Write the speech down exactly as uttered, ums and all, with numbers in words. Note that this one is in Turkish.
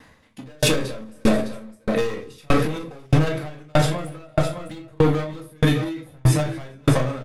Gider şey açar mesela. E, şarkının orijinal kaydını açmaz da açmaz bir programda söylediği konser kaydını falan